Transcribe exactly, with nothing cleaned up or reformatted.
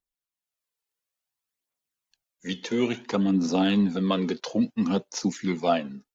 Wie töricht kann man sein, wenn man getrunken hat zu viel Wein?